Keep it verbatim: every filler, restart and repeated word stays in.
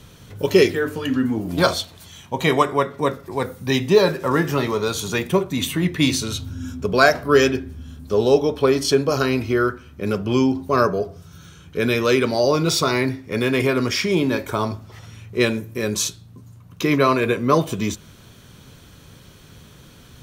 Okay. Carefully remove. Yes. Okay, what, what, what, what they did originally with this is they took these three pieces, the black grid, the logo plates in behind here, and the blue marble, and they laid them all in the sign, and then they had a machine that come and, and came down and it melted these